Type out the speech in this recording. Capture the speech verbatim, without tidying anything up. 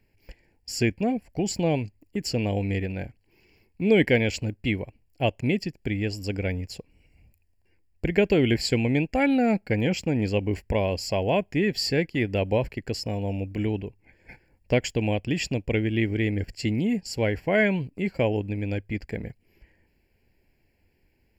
Сытно, вкусно и цена умеренная. Ну и, конечно, пиво. Отметить приезд за границу. Приготовили все моментально, конечно, не забыв про салат и всякие добавки к основному блюду. Так что мы отлично провели время в тени с Wi-Fi и холодными напитками.